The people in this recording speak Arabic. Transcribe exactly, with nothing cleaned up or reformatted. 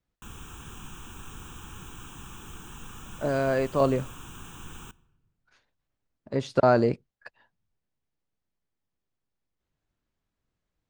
آه ايطاليا. قشطة عليك.